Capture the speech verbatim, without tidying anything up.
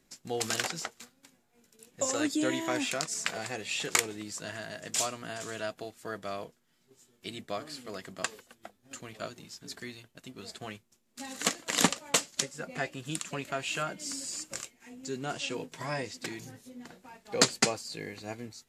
Mobile Menaces. It's oh, like yeah. thirty-five shots. I had a shitload of these. I, had, I bought them at Red Apple for about eighty bucks for like about twenty-five of these. That's crazy. I think it was twenty. Check this out. Packing Heat, twenty-five shots. Did not show a price, dude. Ghostbusters. I haven't